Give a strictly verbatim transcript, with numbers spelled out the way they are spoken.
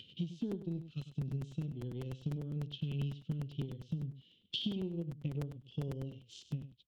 He served in the customs in Siberia, somewhere on the Chinese frontier, some puny little beggar of a Pole, I expect.